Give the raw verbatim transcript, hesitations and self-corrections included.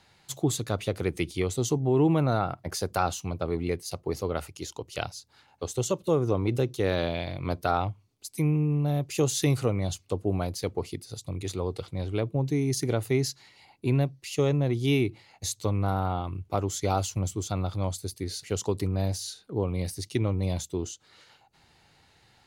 ασκούσε κάποια κριτική, ωστόσο μπορούμε να εξετάσουμε τα βιβλία της από ηθογραφικής σκοπιάς. Ωστόσο από το εβδομήντα και μετά, στην πιο σύγχρονη, ας το πούμε έτσι, εποχή της αστυνομικής λογοτεχνίας, βλέπουμε ότι οι συγγραφείς είναι πιο ενεργοί στο να παρουσιάσουν στους αναγνώστες τις πιο σκοτεινές γωνίες της κοινωνίας τους.